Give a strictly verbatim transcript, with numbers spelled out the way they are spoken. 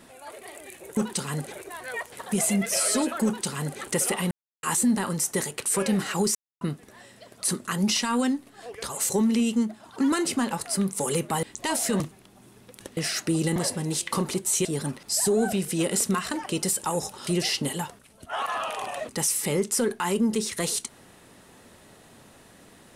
Gut dran. Wir sind so gut dran, dass wir einen Rasen bei uns direkt vor dem Haus haben. Zum Anschauen, drauf rumliegen und manchmal auch zum Volleyball. Dafür spielen muss man nicht komplizieren. So wie wir es machen, geht es auch viel schneller. Das Feld soll eigentlich recht